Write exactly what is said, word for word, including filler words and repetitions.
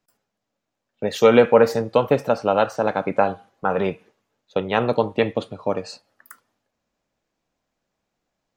Resuelve por ese entonces trasladarse a la capital, Madrid, soñando con tiempos mejores.